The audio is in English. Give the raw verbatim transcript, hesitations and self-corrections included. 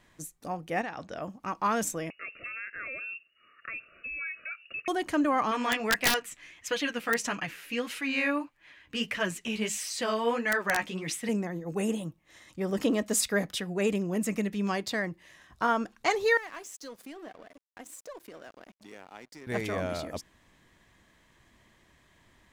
I'll get out, though. Honestly. People that come to our online workouts, especially for the first time, I feel for you because it is so nerve-wracking. You're sitting there and you're waiting. You're looking at the script. You're waiting. When's it going to be my turn? Um, and here, I still feel that way. I still feel that way. Yeah, I did after a, all these years. Uh,